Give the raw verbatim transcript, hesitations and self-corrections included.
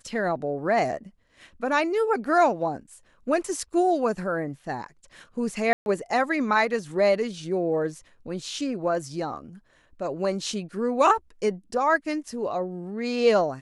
terrible red. But I knew a girl once, went to school with her in fact, whose hair was every mite as red as yours when she was young. But when she grew up, it darkened to a real